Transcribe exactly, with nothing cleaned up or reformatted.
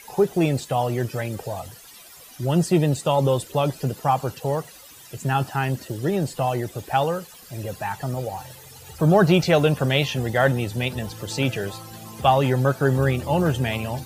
quickly install your drain plug. Once you've installed those plugs to the proper torque, it's now time to reinstall your propeller and get back on the water. For more detailed information regarding these maintenance procedures, follow your Mercury Marine Owner's Manual